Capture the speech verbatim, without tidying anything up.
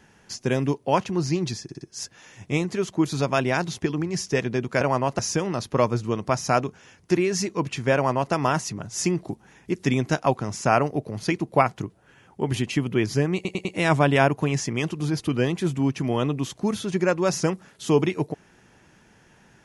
mostrando ótimos índices. Entre os cursos avaliados pelo Ministério da Educação, a notação nas provas do ano passado, treze obtiveram a nota máxima, cinco, e trinta alcançaram o conceito quatro. O objetivo do exame é avaliar o conhecimento dos estudantes do último ano dos cursos de graduação sobre o